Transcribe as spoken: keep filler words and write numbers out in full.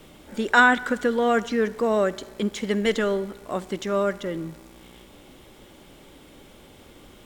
the ark of the Lord your God into the middle of the Jordan.